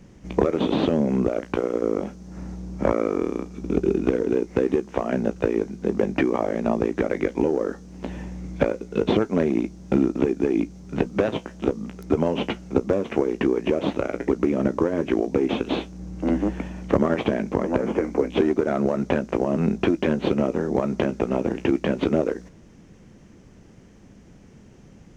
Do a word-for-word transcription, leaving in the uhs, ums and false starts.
let us assume that uh, uh, that they did find that they had they'd been too high, and now they've got to get lower. Uh, certainly, the the the best the, the most the best way to adjust that would be on a gradual basis. Mm-hmm. From our standpoint, From our standpoint, so you go down one tenth one, two tenths another, one tenth another, two tenths another.